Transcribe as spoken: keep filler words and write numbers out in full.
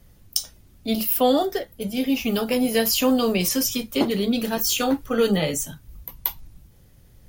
Il fonde et dirige une organisation nommée Société de l'émigration polonaise.